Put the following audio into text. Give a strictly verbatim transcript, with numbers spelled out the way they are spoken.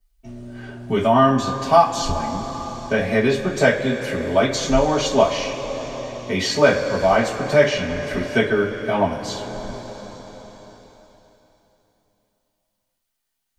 With arms and top sling, the head is protected through light snow or slush. A sled provides protection through thicker elements.